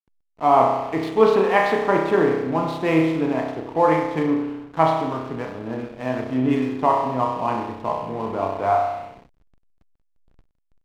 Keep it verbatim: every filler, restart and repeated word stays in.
uh, explicit exit criteria, one stage to the next, according to customer commitment. And, and if you need to talk to me offline, we can talk more about that.